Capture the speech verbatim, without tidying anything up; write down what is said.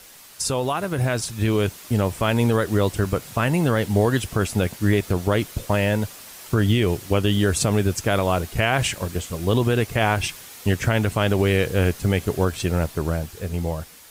So a lot of it has to do with, you know, finding the right realtor, but finding the right mortgage person that can create the right plan for you, whether you're somebody that's got a lot of cash or just a little bit of cash, and you're trying to find a way uh, to make it work so you don't have to rent anymore.